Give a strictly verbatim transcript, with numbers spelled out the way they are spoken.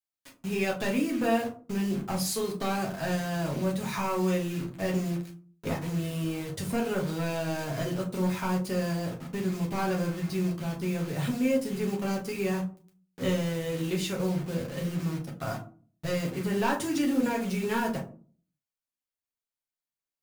هي قريبة من السلطة وتحاول أن يعني تفرغ الأطروحات بالمطالبة بالديمقراطية وبأهمية الديمقراطية لشعوب المنطقة. إذا لا توجد هناك جينات